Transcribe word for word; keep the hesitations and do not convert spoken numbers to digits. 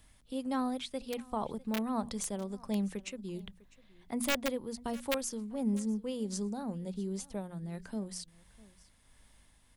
He acknowledged that he had fought with Morant to settle the claim for tribute, and said that it was by force of winds and waves alone that he was thrown on their coast.